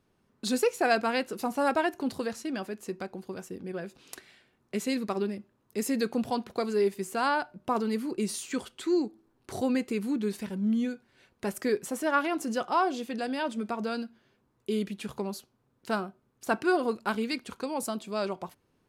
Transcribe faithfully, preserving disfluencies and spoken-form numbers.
Je sais que ça va paraître... Enfin, ça va paraître controversé, mais en fait, c'est pas controversé. Mais bref. Essayez de vous pardonner. Essayez de comprendre pourquoi vous avez fait ça. Pardonnez-vous. Et surtout, promettez-vous de faire mieux. Parce que ça sert à rien de se dire « Oh, j'ai fait de la merde, je me pardonne. » Et puis tu recommences. Enfin, ça peut arriver que tu recommences, hein, tu vois, genre parfois.